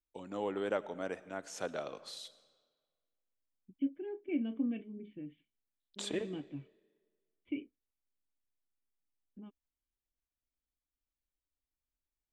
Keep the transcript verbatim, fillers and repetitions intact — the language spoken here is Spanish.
o no volver a comer snacks salados. Yo creo que no comer dulces no me ¿Sí? mata. Sí, no.